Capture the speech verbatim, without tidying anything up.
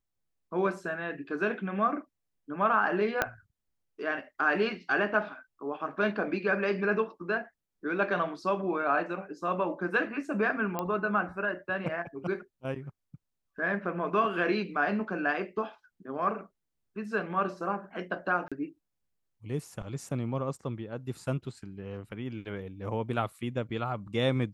هو السنه دي كذلك نيمار. نيمار عقليه، يعني عليه عليه تافهه. هو حرفيا كان بيجي قبل عيد ميلاد اخته ده يقول لك انا مصاب وعايز اروح اصابه، وكذلك لسه بيعمل الموضوع ده مع الفرق الثانيه يعني وكده. ايوه فاهم؟ فالموضوع غريب مع انه كان لعيب تحفه نيمار. في زي نيمار الصراحه في الحته بتاعته دي. ولسه لسه نيمار اصلا بيأدي في سانتوس، الفريق اللي, اللي هو بيلعب فيه ده بيلعب جامد،